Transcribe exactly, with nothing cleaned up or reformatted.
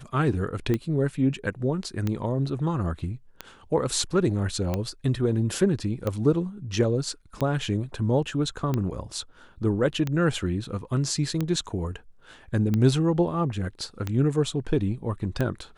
either of taking refuge at once in the arms of monarchy, or of splitting ourselves into an infinity of little, jealous, clashing, tumultuous commonwealths, the wretched nurseries of unceasing discord, and the miserable objects of universal pity or contempt.